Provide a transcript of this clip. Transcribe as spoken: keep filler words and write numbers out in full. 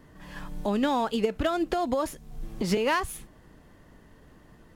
o no, y de pronto vos llegás